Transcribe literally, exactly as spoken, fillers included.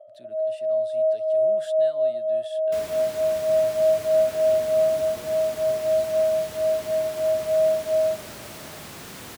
Natuurlijk, als je dan ziet dat je hoe snel je dus... Uh...